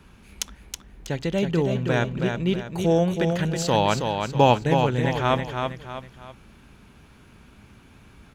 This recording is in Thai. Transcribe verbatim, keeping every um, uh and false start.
อยากจะได้โด่งแบบนิดๆโค้งเป็นคันศรบอกได้หมดเลยนะครับ